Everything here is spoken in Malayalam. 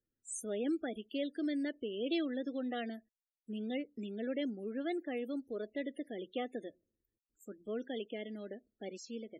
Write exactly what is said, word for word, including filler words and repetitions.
സ്വയം പരിക്കേൽക്കുമെന്ന പേടിയുള്ളതുകൊണ്ടാണ് നിങ്ങൾ നിങ്ങളുടെ മുഴുവൻ കഴിവും പുറത്തെടുത്ത് കളിക്കാത്തത്. ഫുട്ബോൾ കളിക്കാരനോട് പരിശീലകൻ.